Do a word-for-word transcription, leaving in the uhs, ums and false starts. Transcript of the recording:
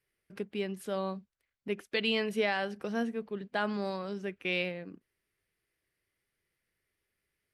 que pienso, de experiencias, cosas que ocultamos, de que